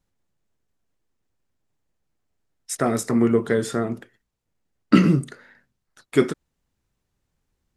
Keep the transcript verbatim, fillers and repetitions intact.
Está, está muy loca esa. ¿Qué otra?